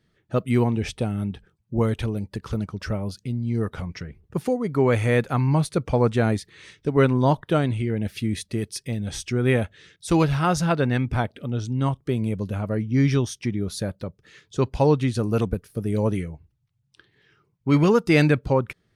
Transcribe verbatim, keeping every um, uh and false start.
help you understand where to link to clinical trials in your country. Before we go ahead, I must apologise that we're in lockdown here in a few states in Australia, so it has had an impact on us not being able to have our usual studio setup, so apologies a little bit for the audio. We will at the end of the podcast